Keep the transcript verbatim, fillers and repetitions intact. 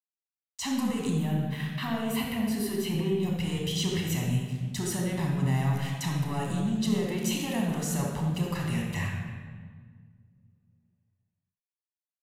천구백이 년 하와이 사탕수수 재배인협회의 비숍 회장이 조선을 방문하여 정부와 이민조약을 체결함으로써 본격화되었다.